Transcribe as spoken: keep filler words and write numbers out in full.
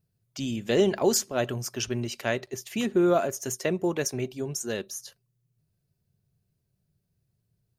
Die Wellenausbreitungsgeschwindigkeit ist viel höher als das Tempo des Mediums selbst.